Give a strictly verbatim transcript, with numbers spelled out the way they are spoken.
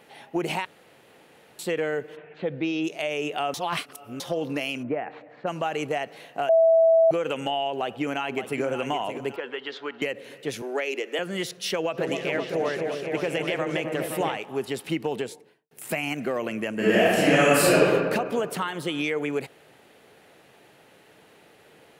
would have to consider to be a uh, household name guest, somebody that uh, go to the mall like you and I get like to go to the mall, to because they just would get just raided. They doesn't just show up at the airport because they never make their flight with just people just fangirling them to death. You know, so a couple of times a year we would